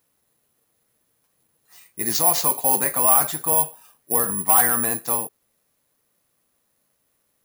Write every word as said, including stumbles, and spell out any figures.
It is also called ecological or environmental